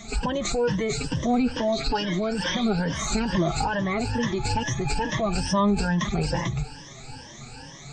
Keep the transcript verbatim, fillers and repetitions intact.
twenty-four bit forty-four point one kilohertz sampler automatically detects the tempo of a song during playback.